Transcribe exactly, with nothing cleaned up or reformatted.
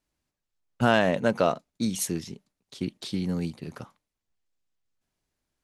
はい。なんか、いい数字。き、霧のいいというか。